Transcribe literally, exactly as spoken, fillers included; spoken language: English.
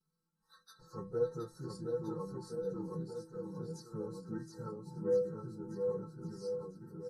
For better physical understanding, let's first retell the